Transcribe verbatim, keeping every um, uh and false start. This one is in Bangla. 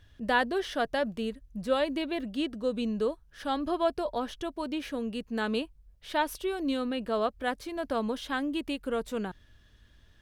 দ্বাদশ শতাব্দীর জয়দেবের গীতগোবিন্দ সম্ভবত অষ্টপদী সঙ্গীত নামে শাস্ত্রীয় নিয়মে গাওয়া প্রাচীনতম সাঙ্গীতিক রচনা।